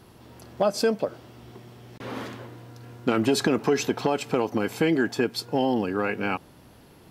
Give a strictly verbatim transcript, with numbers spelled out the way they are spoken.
A lot simpler. Now I'm just going to push the clutch pedal with my fingertips only right now.